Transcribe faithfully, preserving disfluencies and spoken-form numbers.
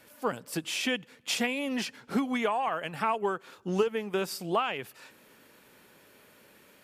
difference. It should change who we are and how we're living this life.